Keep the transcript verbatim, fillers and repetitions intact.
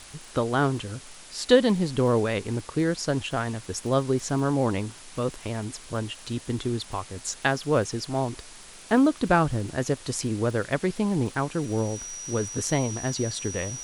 the lounger, stood in his doorway in the clear sunshine of this lovely summer morning, both hands plunged deep into his pockets, as was his wont, and looked about him as if to see whether everything in the outer world was the same as yesterday.